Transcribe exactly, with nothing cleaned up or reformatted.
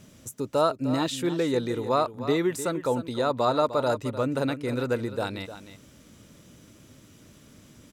ಪ್ರಸ್ತುತ ನ್ಯಾಶ್ವಿಲ್ಲೆಯಲ್ಲಿರುವ ಡೇವಿಡ್ಸನ್ ಕೌಂಟಿಯ ಬಾಲಾಪರಾಧಿ ಬಂಧನ ಕೇಂದ್ರದಲ್ಲಿದ್ದಾನೆ.